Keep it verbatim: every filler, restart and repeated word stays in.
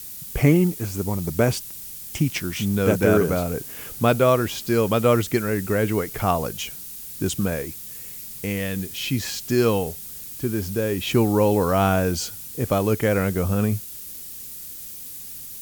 pain is the, one of the best teachers no that doubt there is. About it. My daughter's still, my daughter's getting ready to graduate college this May, and she's still, to this day, she'll roll her eyes if I look at her and I go, honey,